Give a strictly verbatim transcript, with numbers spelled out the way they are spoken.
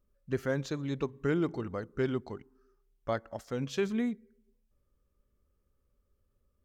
defensively तो बिल्कुल भाई बिल्कुल, बट ऑफेंसिवली